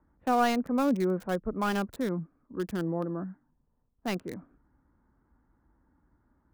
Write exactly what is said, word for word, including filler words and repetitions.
"Shall I incommode you if I put mine up too?" returned Mortimer. "Thank you."